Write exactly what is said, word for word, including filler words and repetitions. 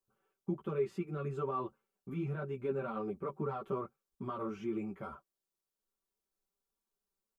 ku ktorej signalizoval výhrady generálny prokurátor Maroš Žilinka.